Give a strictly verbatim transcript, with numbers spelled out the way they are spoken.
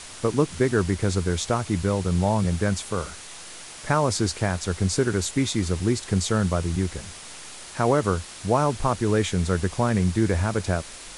but look bigger because of their stocky build and long and dense fur. Pallas's cats are considered a species of least concern by the Yukon. However, wild populations are declining due to habitat